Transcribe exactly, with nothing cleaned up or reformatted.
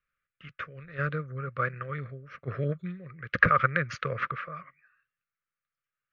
Die Tonerde wurde bei Neuhof gehoben und mit Karren ins Dorf gefahren.